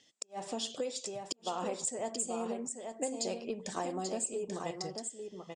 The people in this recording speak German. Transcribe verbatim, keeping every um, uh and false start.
Der verspricht, der die Wahrheit zu erzählen, wenn Jack ihm dreimal das Leben rettet.